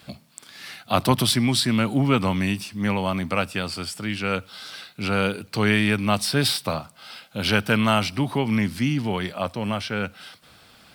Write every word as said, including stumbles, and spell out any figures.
A toto si musíme uvedomiť, milovaní bratia a sestry, že, že to je jedna cesta, že ten náš duchovný vývoj a to naše